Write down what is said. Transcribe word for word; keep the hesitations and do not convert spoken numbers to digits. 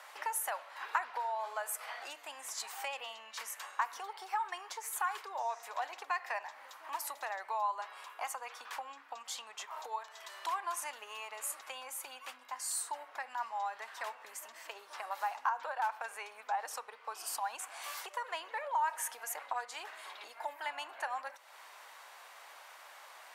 São argolas, itens diferentes, aquilo que realmente sai do óbvio. Olha que bacana, uma super argola, essa daqui com um pontinho de cor, tornozeleiras, tem esse item que tá super na moda, que é o piercing fake, ela vai adorar fazer várias sobreposições, e também berlocks, que você pode ir complementando aqui.